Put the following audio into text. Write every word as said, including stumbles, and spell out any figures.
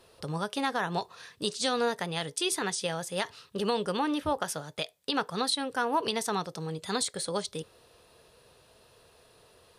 ともがきながらも、日常の中にある小さな幸せや疑問愚問にフォーカスを当て、今この瞬間を皆様と共に楽しく過ごしていく。